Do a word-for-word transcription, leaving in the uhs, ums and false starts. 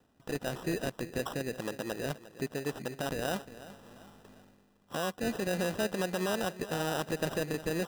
Terima kasih atas jasa ya teman-teman ya. Ditunggu sebentar ya. Oke, sudah selesai teman-teman aplikasi Adsense